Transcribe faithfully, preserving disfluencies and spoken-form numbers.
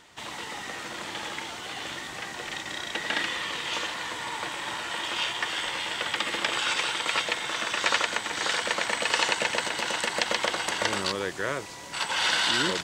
I don't know what I grabbed. Mm-hmm.